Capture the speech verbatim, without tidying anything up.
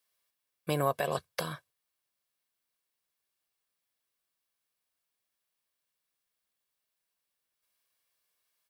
Minua pelottaa.